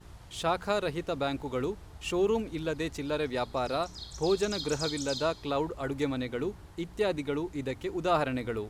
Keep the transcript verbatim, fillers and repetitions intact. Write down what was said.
ಶಾಖಾರಹಿತ ಬ್ಯಾಂಕುಗಳು, ಶೋರೂಂ ಇಲ್ಲದೆ ಚಿಲ್ಲರೆ ವ್ಯಾಪಾರ, ಭೋಜನ ಗೃಹವಿಲ್ಲದ ಕ್ಲೌಡ್ ಅಡುಗೆಮನೆಗಳು ಇತ್ಯಾದಿಗಳು ಇದಕ್ಕೆ ಉದಾಹರಣೆಗಳು.